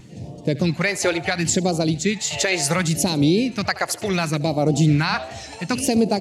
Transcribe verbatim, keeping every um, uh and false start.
Te konkurencje, olimpiady trzeba zaliczyć. Część z rodzicami, to taka wspólna zabawa rodzinna. To chcemy tak